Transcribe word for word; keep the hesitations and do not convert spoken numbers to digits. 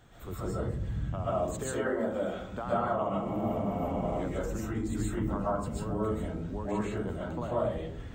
for free. Uh, staring at the dial on you have three, these three parts of work and worship and play.